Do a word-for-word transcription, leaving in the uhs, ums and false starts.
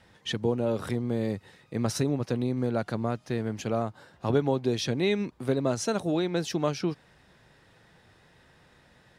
שבו נערכים מסעים ומתנים להקמת ממשלה הרבה מאוד שנים, ולמעשה אנחנו רואים איזשהו משהו